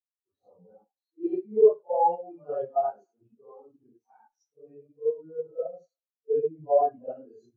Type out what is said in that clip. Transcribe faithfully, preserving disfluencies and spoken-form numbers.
somewhere. If you are following my advice and you go into the tax planning program with us, then you've already done this.